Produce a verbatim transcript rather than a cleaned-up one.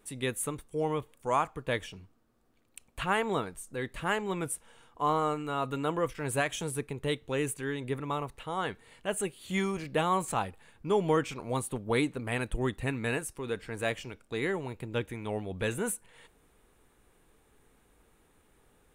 to get some form of fraud protection. Time limits. There are time limits on uh, the number of transactions that can take place during a given amount of time. That's a huge downside. No merchant wants to wait the mandatory ten minutes for their transaction to clear when conducting normal business.